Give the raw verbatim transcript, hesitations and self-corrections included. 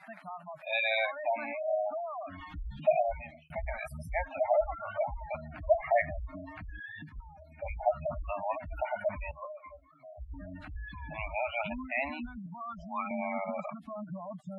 كان